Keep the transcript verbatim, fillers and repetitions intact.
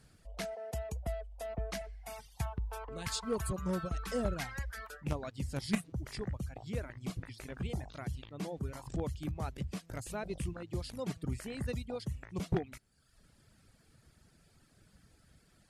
Начнется новая эра. Наладится жизнь, учеба, карьера. Не будешь зря время тратить на новые разборки и маты. Красавицу найдешь, новых друзей заведешь. Но помни,